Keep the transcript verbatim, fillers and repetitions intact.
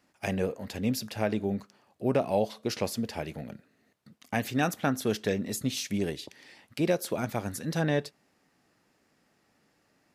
eine Unternehmensbeteiligung oder auch geschlossene Beteiligungen. Einen Finanzplan zu erstellen ist nicht schwierig. Geh dazu einfach ins Internet,